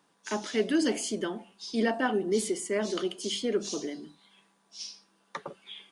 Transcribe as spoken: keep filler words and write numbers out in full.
Après deux accidents, il a paru nécessaire de rectifier le problème.